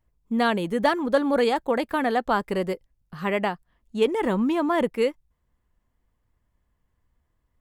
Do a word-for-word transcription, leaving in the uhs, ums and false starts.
நான் இதுதான் முதல் முறையா கொடைக்கானல பாக்குறது. அடடா என்ன ரம்மியமா இருக்கு.